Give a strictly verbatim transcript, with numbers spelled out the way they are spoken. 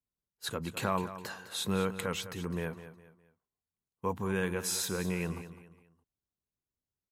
Det ska bli kallt, snö kanske till och med. Var på väg att svänga in.